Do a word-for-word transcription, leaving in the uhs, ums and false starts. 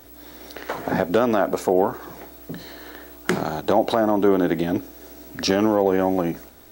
I have done that before. Uh, don't plan on doing it again. Generally only